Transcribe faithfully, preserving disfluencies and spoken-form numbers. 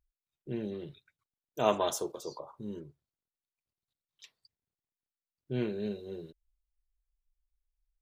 うんうん。ああ、まあ、そうか、そうか。うん。うんうん